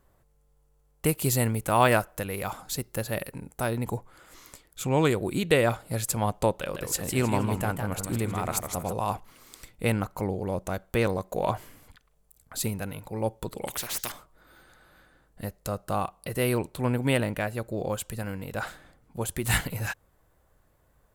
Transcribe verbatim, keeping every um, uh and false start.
teki sen, mitä ajatteli, ja sitten se, tai niinku, sulla oli joku idea, ja sitten sä vaan toteutit sen ilman, ilman mitään tämmöistä ylimääräistä tavallaan ennakkoluuloa tai pelkoa siitä niinku lopputuloksesta. Että tota, et ei tullut niinku mielenkään, että joku olisi pitänyt niitä, voisi pitää niitä